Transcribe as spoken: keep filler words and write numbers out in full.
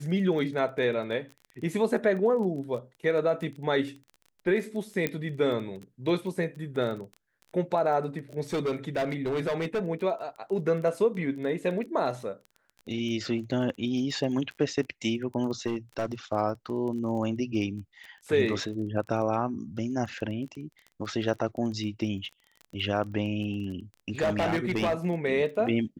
milhões na tela, né? E se você pega uma luva, que ela dá tipo mais três por cento de dano, dois por cento de dano, comparado tipo com o seu dano que dá milhões, aumenta muito a, a, o dano da sua build, né? Isso é muito massa. Isso, então, e isso é muito perceptível quando você tá de fato no endgame. Sei. Você já tá lá bem na frente, você já tá com os itens já bem encaminhados. Já tá meio que bem, quase no meta. Bem,